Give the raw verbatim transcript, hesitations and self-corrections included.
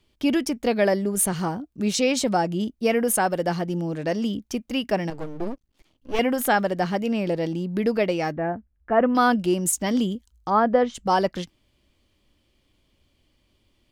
ಕಿರುಚಿತ್ರಗಳಲ್ಲೂ ಸಹ, ವಿಶೇಷವಾಗಿ ಎರಡು ಸಾವಿರದ ಹದಿಮೂರರಲ್ಲಿ ಚಿತ್ರೀಕರಣಗೊಂಡು, ಎರಡು ಸಾವಿರದ ಹದಿನೇಳರಲ್ಲಿ ಬಿಡುಗಡೆಯಾದ ಕರ್ಮ ಗೇಮ್ಸ್‌ನಲ್ಲಿ ಆದರ್ಶ್ ಬಾಲಕೃಷ್ಣ